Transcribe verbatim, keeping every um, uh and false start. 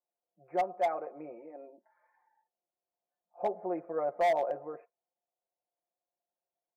jumped out at me, and hopefully for us all, as we're